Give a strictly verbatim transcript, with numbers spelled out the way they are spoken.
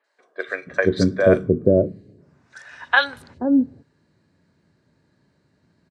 different types different of debt. Types of debt. And, and